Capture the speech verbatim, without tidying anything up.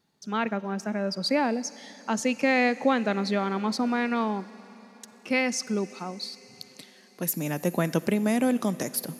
marcas con estas redes sociales. Así que cuéntanos, Johanna, más o menos, ¿qué es Clubhouse? Pues mira, te cuento primero el contexto.